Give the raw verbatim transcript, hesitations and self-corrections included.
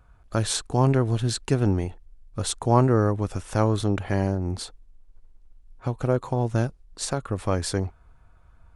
I squander what is given me, a squanderer with a thousand hands. How could I call that sacrificing?